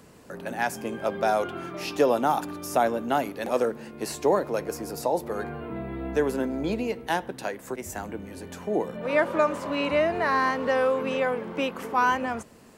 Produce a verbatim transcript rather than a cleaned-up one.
and asking about Stille Nacht, Silent Night, and other historic legacies of Salzburg, there was an immediate appetite for a Sound of Music tour. We are from Sweden and uh, we are a big fan of